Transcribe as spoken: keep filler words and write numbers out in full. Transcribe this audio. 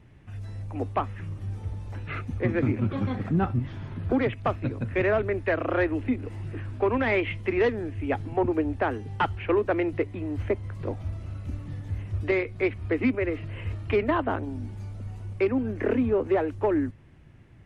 Como paz. Es decir, no. un espacio generalmente reducido, con una estridencia monumental, absolutamente infecto, de especímenes que nadan en un río de alcohol